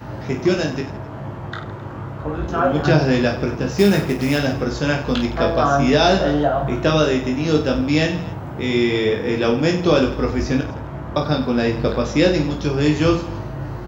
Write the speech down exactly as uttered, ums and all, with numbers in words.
gestionan muchas de las prestaciones que tenían las personas con discapacidad. Estaba detenido también eh, el aumento a los profesionales que trabajan con la discapacidad, y muchos de ellos